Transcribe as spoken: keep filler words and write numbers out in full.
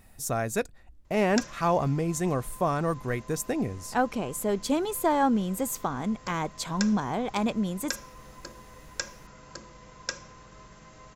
size it, and how amazing or fun or great this thing is. Okay, so 재밌어요 means it's fun, add 정말, and it means it's